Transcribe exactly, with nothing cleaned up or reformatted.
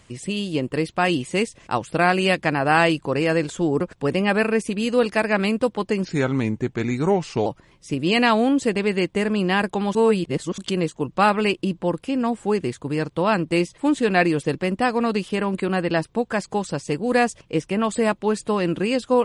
Sí, y en tres países, Australia, Canadá y Corea del Sur, pueden haber recibido el cargamento potencialmente peligroso. Si bien aún se debe determinar cómo soy de sus quién es culpable y por qué no fue descubierto antes, funcionarios del Pentágono dijeron que una de las pocas cosas seguras es que no se ha puesto en riesgo